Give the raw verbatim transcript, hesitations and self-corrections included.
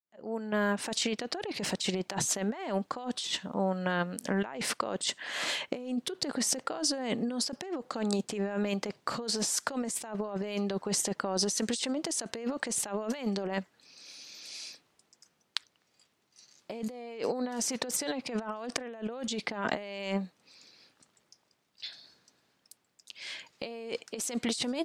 un facilitatore che facilitasse me, un coach, un life coach, e in tutte queste cose non sapevo cognitivamente cosa, come stavo avendo queste cose, semplicemente sapevo che stavo avendole. Ed è una situazione che va oltre la logica e, e, e semplicemente